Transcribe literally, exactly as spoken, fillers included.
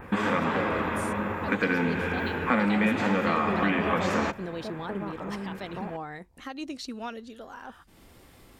In the way she wanted me to laugh anymore. How do you think she wanted you to laugh?